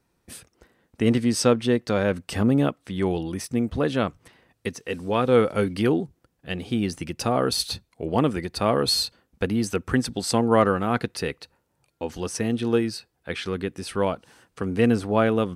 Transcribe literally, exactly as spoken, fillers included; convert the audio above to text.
The interview subject I have coming up for your listening pleasure. It's Eduardo O'Gill, and he is the guitarist, or one of the guitarists, but he is the principal songwriter and architect of Los Angeles, actually I'll get this right, from Venezuela,